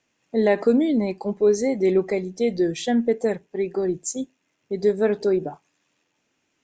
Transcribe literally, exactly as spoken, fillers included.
La commune est composée des localités de Šempeter pri Gorici et de Vrtojba.